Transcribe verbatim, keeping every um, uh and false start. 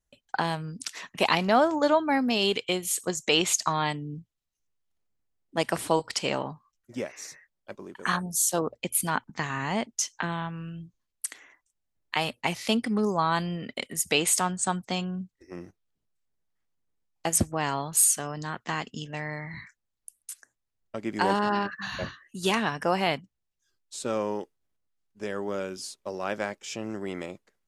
Um, okay, I know Little Mermaid is was based on like a folk tale. Yes, I believe it was. Um, so it's not that. Um, I I think Mulan is based on something Mhm. as well, so not that either. I'll give you one. Uh, Okay. yeah, go ahead. So there was a live action remake